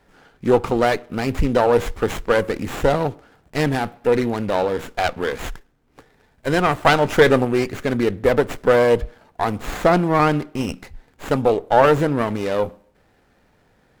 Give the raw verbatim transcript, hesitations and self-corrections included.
You'll collect nineteen dollars per spread that you sell and have thirty-one dollars at risk. And then our final trade on the week is going to be a debit spread on Sunrun Incorporated, symbol R as in Romeo.